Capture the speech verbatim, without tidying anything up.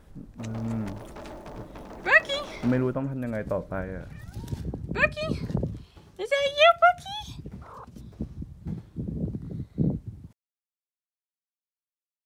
Bucky ไม่รู้ต้องทำยังไงต่อไปอ่ะ Bucky is that you Bucky